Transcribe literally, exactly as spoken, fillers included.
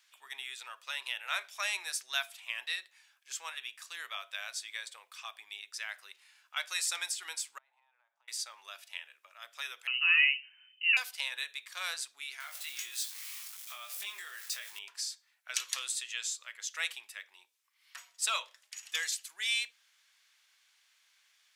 we're going to use in our playing hand. And I'm playing this left-handed. I just wanted to be clear about that so you guys don't copy me exactly. I play some instruments right-handed and I play some left-handed, but I play the left-handed because we have to use uh, finger techniques as opposed to just like a striking technique. So there's three